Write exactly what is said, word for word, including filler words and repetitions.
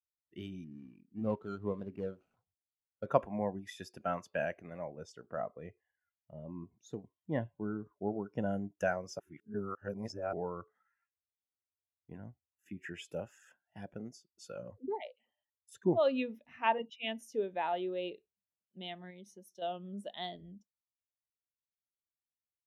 a milker who I'm going to give a couple more weeks just to bounce back, and then I'll list her probably. Um, so yeah, we're we're working on downside or you know future stuff happens. So right, it's cool. Well, you've had a chance to evaluate memory systems and